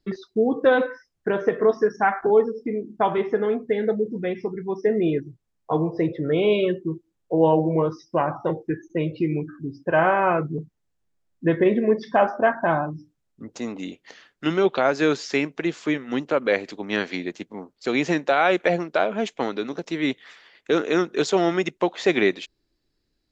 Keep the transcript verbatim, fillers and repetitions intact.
escuta para você processar coisas que talvez você não entenda muito bem sobre você mesmo. Algum sentimento, ou alguma situação que você se sente muito frustrado. Depende muito de caso para caso. Entendi. No meu caso, eu sempre fui muito aberto com minha vida. Tipo, se alguém sentar e perguntar, eu respondo. Eu nunca tive... Eu, eu, eu sou um homem de poucos segredos.